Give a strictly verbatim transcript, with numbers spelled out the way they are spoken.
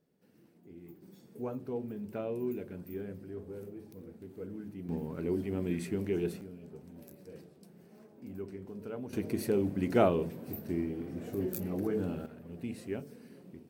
Eh, ¿Cuánto ha aumentado la cantidad de empleos verdes con respecto al último, a la última medición que había sido en el dos mil dieciséis? Y lo que encontramos es que se ha duplicado. Este, eso es una buena noticia.